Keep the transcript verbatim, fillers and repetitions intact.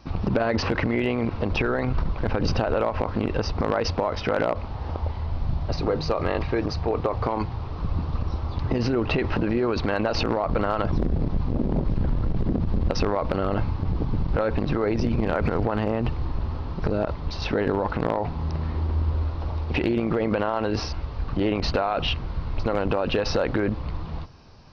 The bag's for commuting and touring. If I just take that off, I can use that's my race bike straight up. That's the website, man, food and sport dot com. Here's a little tip for the viewers, man. That's a ripe banana. That's a ripe banana. It opens real easy. You can open it with one hand. Look at that. It's just ready to rock and roll. If you're eating green bananas, you're eating starch. It's not going to digest that good.